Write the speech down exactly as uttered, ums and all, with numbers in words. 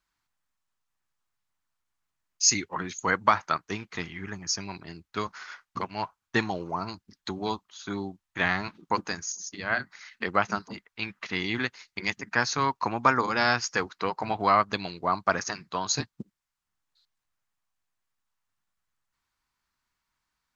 Sí, hoy fue bastante increíble en ese momento como Demo One tuvo su gran potencial, es bastante increíble. En este caso, ¿cómo valoras? ¿Te gustó cómo jugaba Demo One para ese entonces?